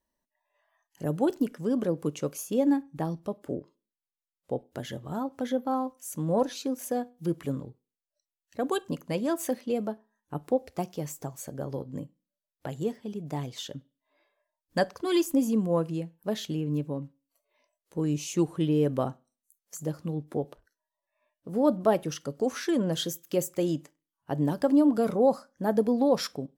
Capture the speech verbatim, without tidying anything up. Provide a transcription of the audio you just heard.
Работник выбрал пучок сена, дал попу. Поп пожевал, пожевал, сморщился, выплюнул. Работник наелся хлеба, а поп так и остался голодный. Поехали дальше. Наткнулись на зимовье, вошли в него. «Поищу хлеба», — вздохнул поп. «Вот, батюшка, кувшин на шестке стоит, однако в нем горох, надо бы ложку».